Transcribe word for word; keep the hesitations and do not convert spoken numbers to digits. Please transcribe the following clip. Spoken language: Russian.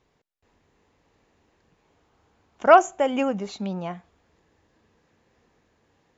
просто любишь меня